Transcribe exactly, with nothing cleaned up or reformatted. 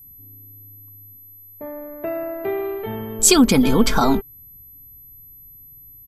就诊流程：